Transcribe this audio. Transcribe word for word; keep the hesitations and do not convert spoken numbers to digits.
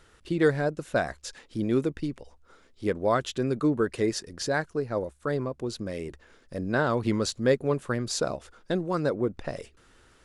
Peter had the facts. He knew the people. He had watched in the Goober case exactly how a frame-up was made, and now he must make one for himself, and one that would pay.